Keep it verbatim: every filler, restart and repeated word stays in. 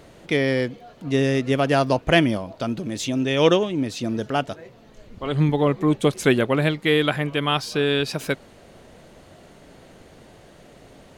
que lleva ya dos premios, tanto Mesión de Oro y Mesión de Plata. ¿Cuál es un poco el producto estrella? ¿Cuál es el que la gente más eh, se acerca?